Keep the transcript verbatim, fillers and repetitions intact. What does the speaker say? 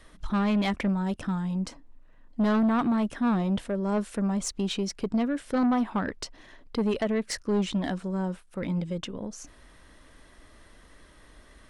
pine after my kind. No, not my kind, for love for my species could never fill my heart to the utter exclusion of love for individuals.